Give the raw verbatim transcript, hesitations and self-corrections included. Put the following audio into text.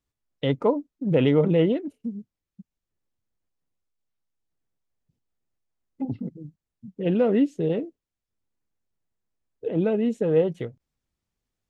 Echo de League of Legends. Él lo dice, ¿eh? Él lo dice, de hecho.